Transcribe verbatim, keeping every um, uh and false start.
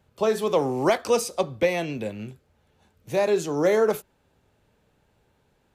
Plays with a reckless abandon that is rare to